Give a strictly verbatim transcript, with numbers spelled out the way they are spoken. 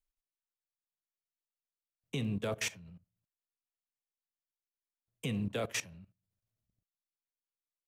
Induction. Induction.